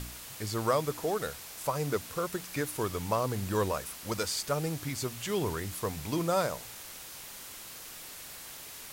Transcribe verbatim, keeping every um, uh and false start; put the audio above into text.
is around the corner. Find the perfect gift for the mom in your life with a stunning piece of jewelry from Blue Nile.